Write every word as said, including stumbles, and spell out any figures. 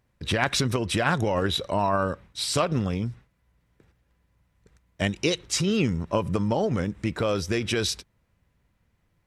The Jacksonville Jaguars are suddenly an it team of the moment because they just